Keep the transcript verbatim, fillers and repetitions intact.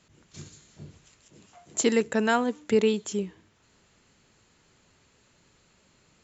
телеканалы перейти